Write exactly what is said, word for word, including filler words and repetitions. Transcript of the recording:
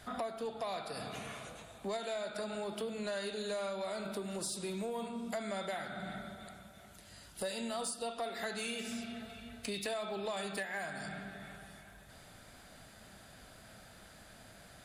حق تقاته ولا تموتن إلا وأنتم مسلمون. أما بعد، فإن أصدق الحديث كتاب الله تعالى،